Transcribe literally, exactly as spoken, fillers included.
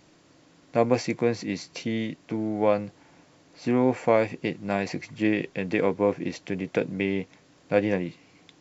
Number sequence IS T two one Zero five eight nine six J and Date of birth IS twenty Third May nineteen ninety